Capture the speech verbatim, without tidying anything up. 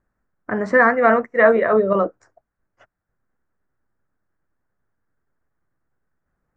انا شايل عندي معلومات كتير قوي قوي غلط.